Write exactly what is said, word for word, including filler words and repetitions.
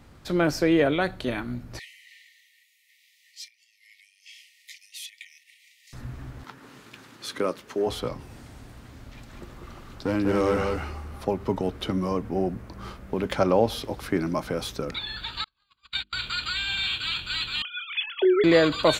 Som är så elak jämt. Skrattpåse. Den gör folk på gott humör på både kalas och firmafester. Vill hjälpa